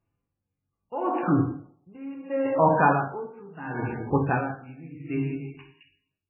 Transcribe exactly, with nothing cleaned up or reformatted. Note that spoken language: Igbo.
Otu n'ime ọkara otu narị pụtara iri ise.